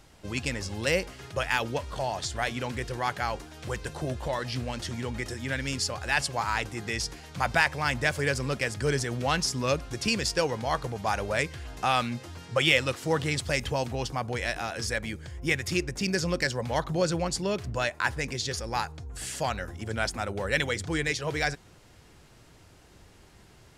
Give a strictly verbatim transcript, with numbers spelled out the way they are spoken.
Weekend is lit, but at what cost, right? You don't get to rock out with the cool cards you want to. You don't get to, you know what I mean? So that's why I did this. My back line definitely doesn't look as good as it once looked. The team is still remarkable, by the way. Um, but yeah, look, four games played, twelve goals, my boy uh, Zebu. Yeah, the team, the team doesn't look as remarkable as it once looked, but I think it's just a lot funner, even though that's not a word. Anyways, Booyah Nation, hope you guys...